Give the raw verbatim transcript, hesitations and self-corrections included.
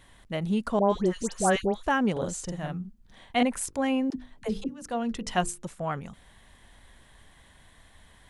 Then he called his disciple Famulus to him and explained that he was going to test the formula.